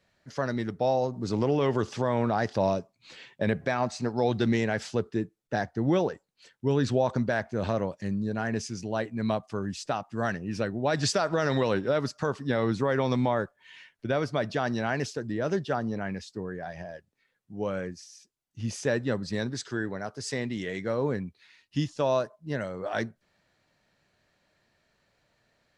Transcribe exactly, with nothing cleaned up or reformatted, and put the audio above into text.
in front of me. The ball was a little overthrown, I thought, and it bounced and it rolled to me, and I flipped it back to Willie. Willie's walking back to the huddle, and Unitas is lighting him up for he stopped running. He's like, why'd you stop running, Willie? That was perfect. You know, it was right on the mark. But that was my John Unitas. The other John Unitas story I had was he said, you know, it was the end of his career. He went out to San Diego, and he thought, you know, I